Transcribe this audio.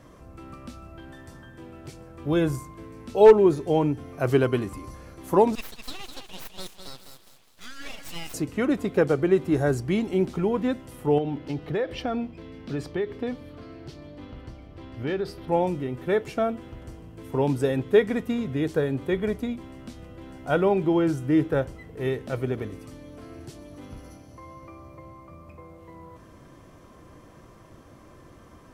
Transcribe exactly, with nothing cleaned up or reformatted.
with always on availability. From the security capability has been included from encryption perspective, very strong encryption, from the integrity, data integrity, along with data uh, availability.